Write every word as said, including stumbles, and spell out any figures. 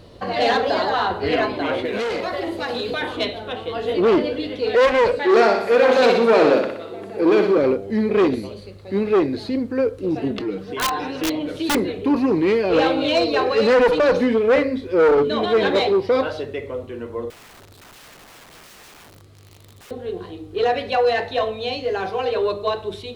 Oui. Or, là, era la jouale. La jouale, une reine. Une reine simple ou double? Simple, toujours née à la... Il n'y avait pas d'une reine, euh, d'une reine rapprochable. C'était quand une volta. Il avait dit aquí a un miei de la jouale, il y a quatre aussi.